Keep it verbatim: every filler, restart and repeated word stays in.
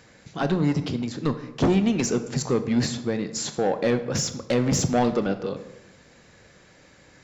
I don't really think caning. No, caning is a physical abuse when it's for every, every small little matter.